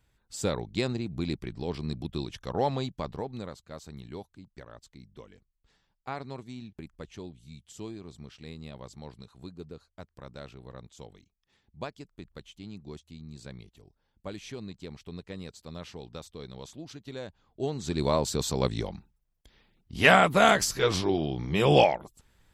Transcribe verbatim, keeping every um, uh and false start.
Сэру Генри были предложены бутылочка рома и подробный рассказ о нелегкой пиратской доле. Арнорвиль предпочел яйцо и размышления о возможных выгодах от продажи Воронцовой. Бакет предпочтений гостей не заметил. Польщенный тем, что наконец-то нашел достойного слушателя, он заливался соловьем. «Я так скажу, милорд.